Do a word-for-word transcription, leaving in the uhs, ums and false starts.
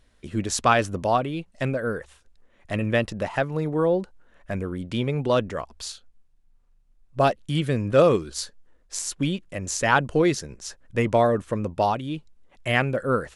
who despised the body and the earth, and invented the heavenly world and the redeeming blood drops. But even those sweet and sad poisons they borrowed from the body and the earth